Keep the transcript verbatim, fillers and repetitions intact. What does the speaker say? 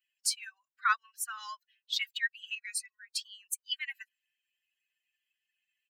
to problem solve, shift your behaviors and routines, even if it's